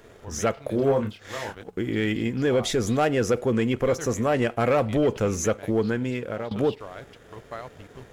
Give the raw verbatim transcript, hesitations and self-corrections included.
закон, и, ну, и вообще знание закона, и не просто знание, а работа с законами, работа.